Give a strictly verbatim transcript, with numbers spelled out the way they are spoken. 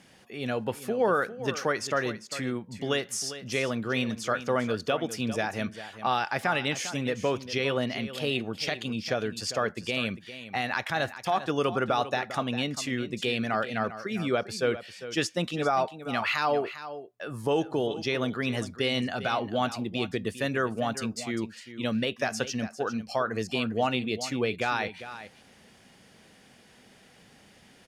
You know, before, you know, before Detroit started Detroit started to blitz, blitz Jalen Green and start throwing those double teams at him, uh, I found it interesting that both Jalen and Cade were checking each other to start the game. And I kind of talked a little bit about that coming into the game in our in our preview episode, just thinking about, you know, how vocal Jalen Green has been about wanting to be a good defender, wanting to, you know, make that such an important part of his game, wanting to be a two-way guy.